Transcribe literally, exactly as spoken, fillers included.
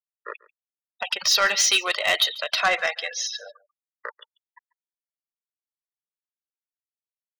I can sort of see where the edge of the Tyvek is.